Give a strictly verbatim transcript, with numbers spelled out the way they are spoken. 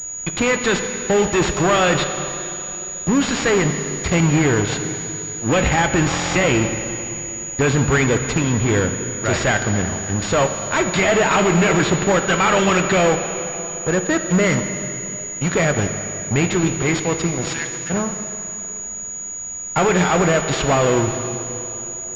You can't just hold this grudge. Who's to say in ten years, what happens today doesn't bring a team here to right. Sacramento? And so, I get it, I would never support them, I don't want to go. But if it meant you could have a Major League Baseball team in Sacramento, I would, I would have to swallow